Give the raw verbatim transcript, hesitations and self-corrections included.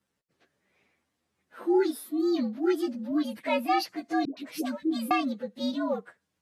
Хуй с ним, будет-будет, казашка только, чтоб пизда не поперек.